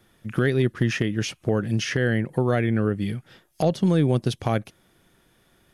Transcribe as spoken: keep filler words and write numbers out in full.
I'd greatly appreciate your support in sharing or writing a review. Ultimately, we want this podcast